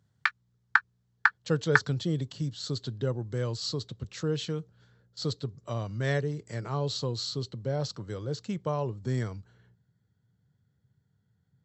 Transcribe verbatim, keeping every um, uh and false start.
Church, let's continue to keep Sister Deborah Bell, Sister Patricia, Sister uh, Maddie, and also Sister Baskerville. Let's keep all of them